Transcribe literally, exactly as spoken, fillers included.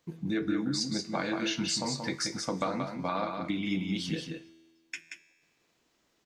Der Blues mit bayerischen Songtexten verband, war Willy Michel.